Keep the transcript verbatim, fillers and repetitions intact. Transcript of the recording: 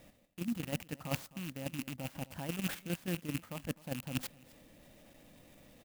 Indirekte Kosten werden über Verteilungsschlüssel den Profit Centern